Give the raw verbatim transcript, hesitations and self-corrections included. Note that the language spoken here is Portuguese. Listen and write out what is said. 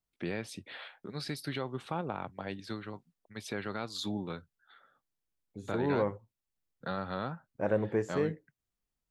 P S. Eu não sei se tu já ouviu falar, mas eu jo- comecei a jogar Zula, tá Zula? ligado? Aham. Era no É um- P C?